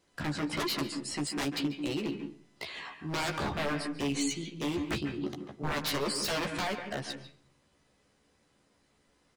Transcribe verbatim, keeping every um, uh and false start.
consultations since nineteen eighty. Mark holds a C A P, which is Certified as